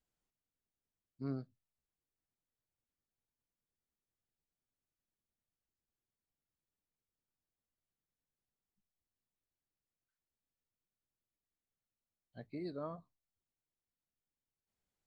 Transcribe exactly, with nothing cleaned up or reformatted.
مم. اكيد اه.